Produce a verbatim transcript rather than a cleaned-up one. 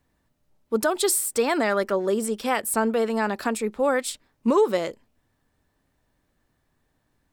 Well, don't just stand there like a lazy cat sunbathing on a country porch. Move it.